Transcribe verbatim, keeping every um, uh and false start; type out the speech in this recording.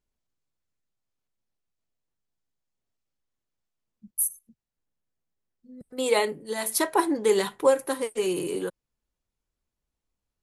Mira, las chapas de las puertas de los